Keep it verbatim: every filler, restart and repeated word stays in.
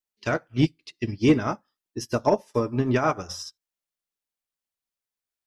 Spieltag liegt im Jänner des darauffolgenden Jahres.